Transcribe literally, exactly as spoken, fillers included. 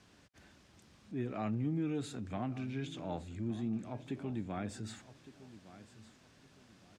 There are numerous advantages of using optical devices.